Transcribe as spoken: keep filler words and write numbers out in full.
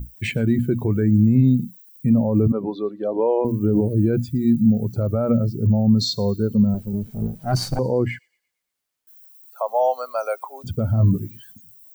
شریف کلینی، این عالم بزرگوار، روایتی معتبر از امام صادق نقل می‌کنه: عصر عاشق تمام ملکوت به هم ریخت.